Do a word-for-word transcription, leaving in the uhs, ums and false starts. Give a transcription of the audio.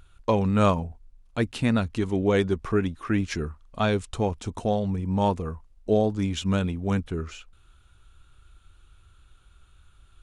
Oh no, I cannot give away the pretty creature I have taught to call me mother all these many winters.